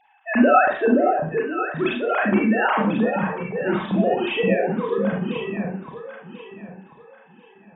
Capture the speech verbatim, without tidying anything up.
A small share.